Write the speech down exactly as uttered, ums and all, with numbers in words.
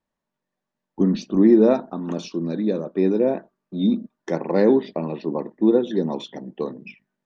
Construïda amb maçoneria de pedra i carreus en les obertures i en els cantons.